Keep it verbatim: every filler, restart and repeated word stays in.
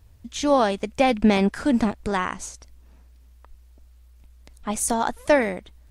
joy the dead men could not blast. I saw a third,